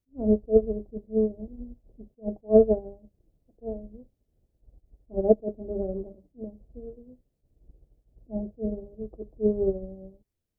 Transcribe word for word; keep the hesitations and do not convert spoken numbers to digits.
avec toi, je te dis, je t'encourage à, à, voilà, tu vas tomber là-dedans. Donc, euh, le côté, euh,